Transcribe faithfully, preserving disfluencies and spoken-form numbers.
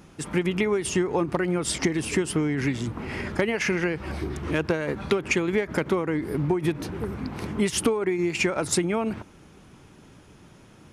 Справедливостью он пронес через всю свою жизнь. Конечно же, это тот человек, который будет историей еще оценен.